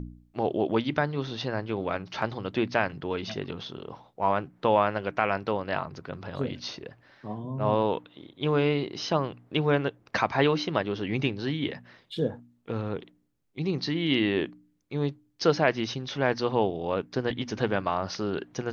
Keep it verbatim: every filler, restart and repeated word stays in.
我我我一般就是现在就玩传统的对战多一些，就是玩玩都玩那个大乱斗那样子，跟朋友一起。哦。然后因为像因为那卡牌游戏嘛，就是云顶之弈。是。呃，云顶之弈，因为这赛季新出来之后，我真的一直特别忙，是真的。